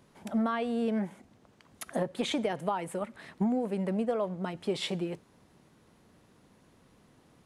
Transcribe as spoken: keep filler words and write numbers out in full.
my uh, PhD advisor moved in the middle of my PhD